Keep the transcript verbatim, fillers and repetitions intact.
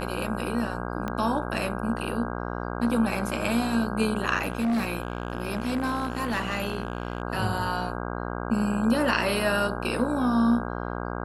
thì em nghĩ là cũng tốt, và em cũng kiểu nói chung là em sẽ ghi lại cái này tại vì em thấy nó khá là hay. Ờ, ừm, với lại ờ, kiểu ờ,